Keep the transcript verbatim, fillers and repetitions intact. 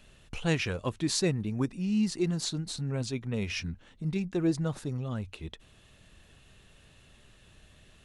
pleasure of descending with ease, innocence, and resignation. Indeed, there is nothing like it.